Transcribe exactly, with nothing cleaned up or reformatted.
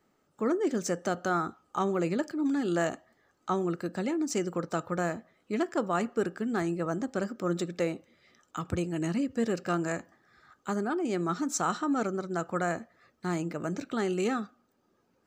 குழந்தைகள் செத்தாதான் அவங்கள இழக்கணும்னா இல்லை, அவங்களுக்கு கல்யாணம் செய்து கொடுத்தா கூட இழக்க வாய்ப்பு இருக்குதுன்னு நான் இங்கே வந்த பிறகு புரிஞ்சுக்கிட்டேன். அப்படிங்க நிறைய பேர் இருக்காங்க. அதனால் என் மகன் சாகாமல் இருந்திருந்தா கூட நான் இங்கே வந்திருக்கலாம் இல்லையா?